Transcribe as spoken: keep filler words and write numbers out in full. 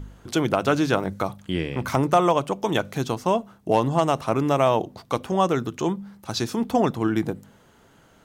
점이 낮아지지 않을까. 예. 강달러가 조금 약해져서 원화나 다른 나라 국가 통화들도 좀 다시 숨통을 돌리는